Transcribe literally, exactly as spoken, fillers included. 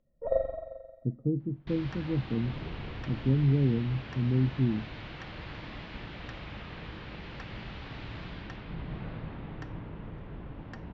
The closest points of reference are Glen Rowan and Mayhew.